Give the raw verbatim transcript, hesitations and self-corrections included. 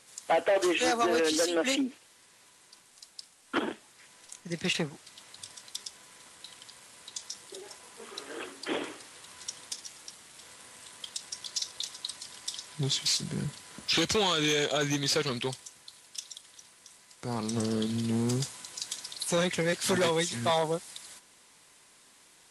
Attendez, je vous donne ma fille. Dépêchez-vous. Je réponds à des, à des messages en même temps. Parle-nous. C'est vrai que le mec faut l'envoyer par envoi.